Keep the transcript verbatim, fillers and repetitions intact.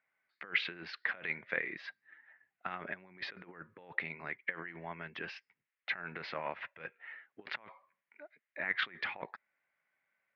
versus cutting phase. Um, and when we said the word bulking, like every woman just turned us off. But we'll talk, actually talk